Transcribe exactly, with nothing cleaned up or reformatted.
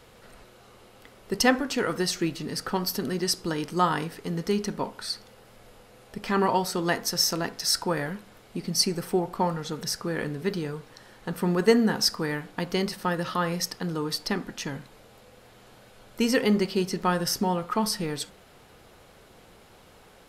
The temperature of this region is constantly displayed live in the data box. The camera also lets us select a square. You can see the four corners of the square in the video, and from within that square identify the highest and lowest temperature. These are indicated by the smaller crosshairs.